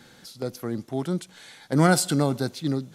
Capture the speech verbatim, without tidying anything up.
So that's very important. And one has to know that, you know,